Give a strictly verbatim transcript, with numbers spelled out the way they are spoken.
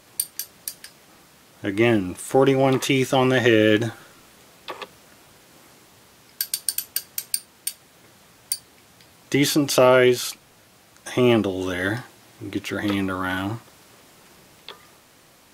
Again, forty-one teeth on the head. Decent size handle there. Get your hand around.